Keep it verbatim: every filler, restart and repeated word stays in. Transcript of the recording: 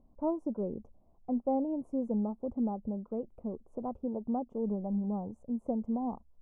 Charles agreed, and Fanny and Susan muffled him up in a great coat so that he looked much older than he was, and sent him off.